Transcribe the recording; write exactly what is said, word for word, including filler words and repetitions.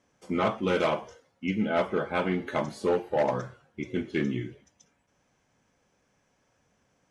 Not let up, even after having come so far, he continued.